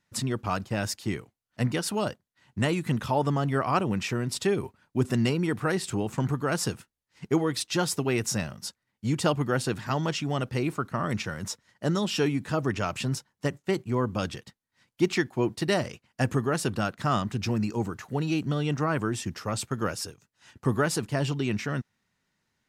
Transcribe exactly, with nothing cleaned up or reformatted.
It's in your podcast queue. And guess what? Now you can call them on your auto insurance too with the Name Your Price tool from Progressive. It works just the way it sounds. You tell Progressive how much you want to pay for car insurance, and they'll show you coverage options that fit your budget. Get your quote today at Progressive dot com to join the over twenty-eight million drivers who trust Progressive. Progressive Casualty Insurance.